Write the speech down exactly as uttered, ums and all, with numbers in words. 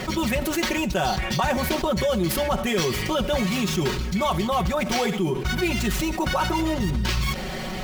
duzentos e trinta, bairro Santo Antônio, São Mateus. Plantão Guincho, nove nove oito oito, dois cinco quatro um.